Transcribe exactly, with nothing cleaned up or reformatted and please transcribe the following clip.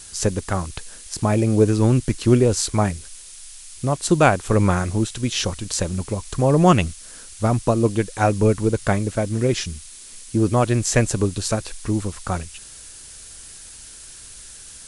said the Count, smiling with his own peculiar smile. "Not so bad for a man who is to be shot at seven o'clock tomorrow morning." Vampa looked at Albert with a kind of admiration. He was not insensible to such proof of courage.